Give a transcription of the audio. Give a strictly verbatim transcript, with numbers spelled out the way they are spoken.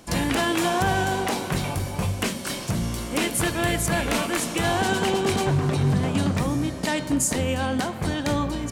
And I love, it's a place where others go. You'll hold me tight and say our love will